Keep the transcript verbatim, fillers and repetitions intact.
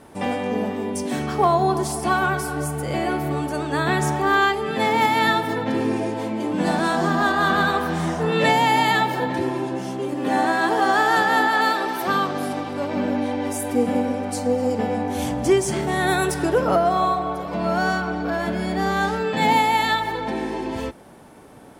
Hold the stars we steal from the night sky. Never be enough, never be enough. Thoughts ago, I still today. These hands could hold the world, but it'll never be